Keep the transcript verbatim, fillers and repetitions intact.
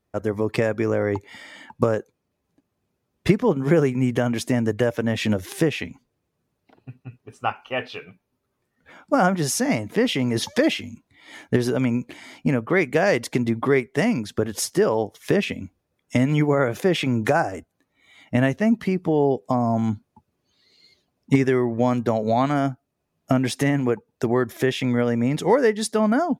out their vocabulary, but people really need to understand the definition of fishing. It's not catching. Well, I'm just saying, fishing is fishing. There's, I mean, you know, great guides can do great things, but it's still fishing, and you are a fishing guide. And I think people um, either one don't want to understand what the word fishing really means, or they just don't know.